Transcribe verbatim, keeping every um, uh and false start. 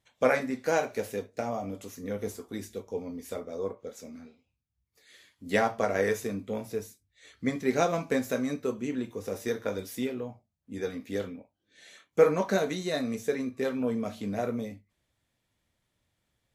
para indicar que aceptaba a nuestro Señor Jesucristo como mi Salvador personal. Ya para ese entonces me intrigaban pensamientos bíblicos acerca del cielo y del infierno, pero no cabía en mi ser interno imaginarme